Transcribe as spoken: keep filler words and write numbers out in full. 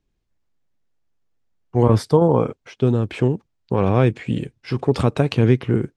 Pour l'instant, euh, je donne un pion, voilà, et puis je contre-attaque avec le,